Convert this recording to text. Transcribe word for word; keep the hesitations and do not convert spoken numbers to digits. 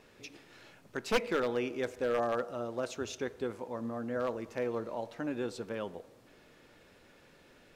particularly if there are uh, less restrictive or more narrowly tailored alternatives available.